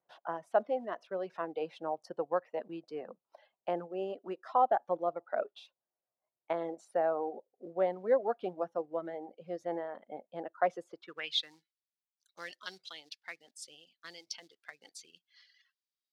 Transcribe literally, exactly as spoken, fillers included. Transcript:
uh, something that's really foundational to the work that we do. And we, we call that the love approach. And so when we're working with a woman who's in a in a crisis situation or an unplanned pregnancy, unintended pregnancy,